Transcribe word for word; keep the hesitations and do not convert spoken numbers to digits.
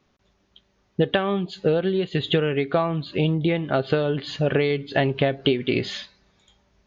The town's earliest history recounts Indian assaults, raids and captivities.